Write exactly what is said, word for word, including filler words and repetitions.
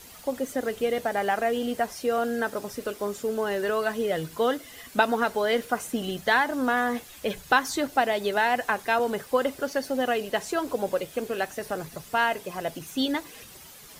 que se requiere para la rehabilitación a propósito del consumo de drogas y de alcohol. Vamos a poder facilitar más espacios para llevar a cabo mejores procesos de rehabilitación, como por ejemplo el acceso a nuestros parques, a la piscina.